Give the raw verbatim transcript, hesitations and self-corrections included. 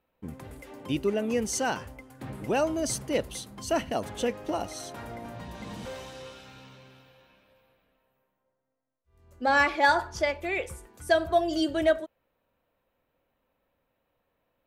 Dito lang yan sa Wellness Tips sa Health Check Plus. Mga health checkers, sampung libo na po